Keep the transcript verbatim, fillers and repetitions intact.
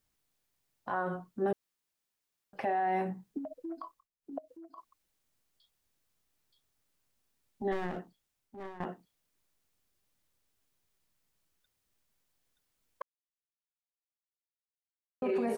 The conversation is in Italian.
Ah, ok. Eh, eh. Oppure